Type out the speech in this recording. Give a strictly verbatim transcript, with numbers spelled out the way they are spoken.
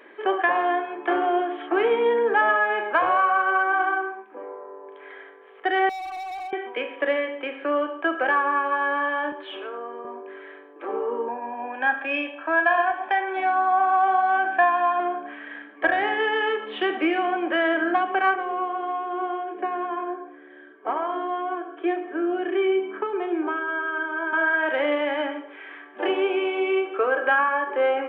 Så cantos will I va. Stretti, stretti sotto braccio d'una piccola stagnosa, trecce bionde, labbra rosa, occhi azzurri come il mare. Ricordate